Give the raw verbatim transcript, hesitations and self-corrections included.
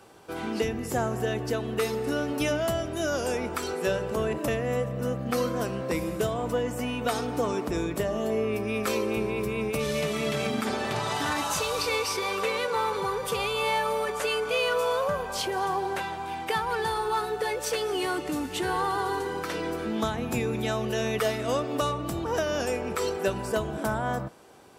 Đêm sao giờ trong đêm thương nhớ người, giờ thôi hết ước muốn hận tình đó với dĩ vãng thôi từ đây. Mãi yêu nhau nơi đây ôm bóng hơi, dòng sông hát